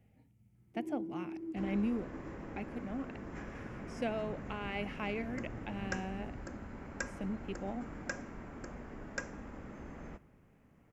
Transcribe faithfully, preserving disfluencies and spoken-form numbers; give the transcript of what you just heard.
That's a lot, and I knew I could not. So I hired uh, some people